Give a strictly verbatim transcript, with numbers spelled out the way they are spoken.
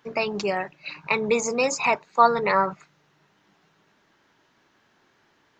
danger, and business had fallen off.